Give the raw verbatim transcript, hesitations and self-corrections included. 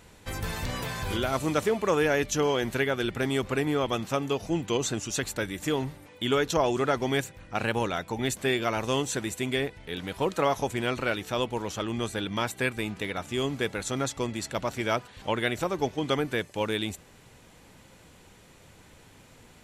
La Fundación Prodé ha hecho entrega del premio Premio Avanzando Juntos en su sexta edición y lo ha hecho a Aurora Gómez Arrebola. Con este galardón se distingue el mejor trabajo final realizado por los alumnos del Máster de Integración de Personas con Discapacidad, organizado conjuntamente por el Instituto